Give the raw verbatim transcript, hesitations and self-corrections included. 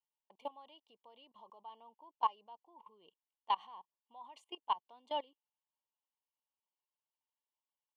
ମାଧ୍ୟମରେ କିପରି ଭଗବାନଙ୍କୁ ପାଇବାକୁ ହୁଏ ତାହା ମହର୍ଷି ପାତଞ୍ଜଳି